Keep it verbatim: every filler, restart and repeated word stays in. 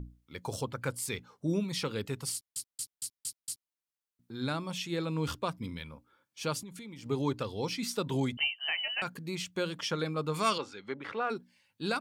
לקוחות הקצה, הוא משרת את הס... למה שיהיה לנו אכפת ממנו? שהסניפים ישברו את הראש, יסתדרו איתי. להקדיש פרק שלם לדבר הזה, ובכלל, למה